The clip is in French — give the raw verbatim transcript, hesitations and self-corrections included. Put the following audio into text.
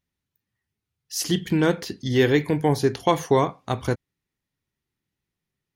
Slipknot y est récompensé trois fois après